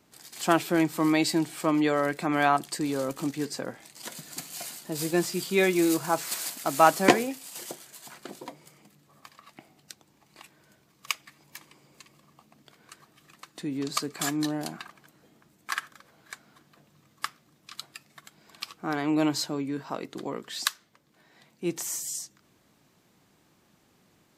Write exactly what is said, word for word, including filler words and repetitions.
transfer information from your camera to your computer. As you can see here, you have a battery. To use the camera. And I'm gonna show you how it works. It's